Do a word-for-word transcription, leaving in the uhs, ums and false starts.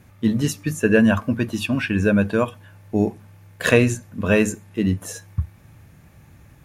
Il dispute sa dernière compétition chez les amateurs au Kreiz Breizh Elite.